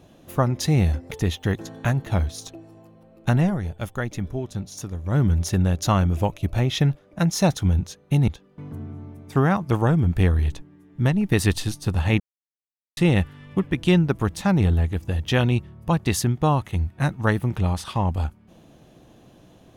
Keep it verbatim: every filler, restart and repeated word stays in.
Frontier district and coast. An area of great importance to the Romans in their time of occupation and settlement in it. Throughout the Roman period, many visitors to the Hadrian frontier would begin the Britannia leg of their journey by disembarking at Ravenglass Harbour.